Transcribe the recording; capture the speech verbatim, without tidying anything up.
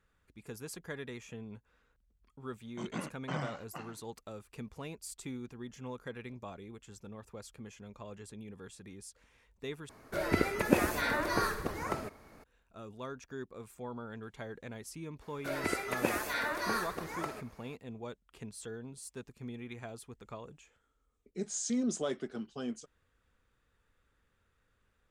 because this accreditation review is coming about as the result of complaints to the regional accrediting body, which is the Northwest Commission on Colleges and Universities. They've received a large group of former and retired N I C employees. Um, can you walk me through the complaint and what concerns that the community has with the college? It seems like the complaints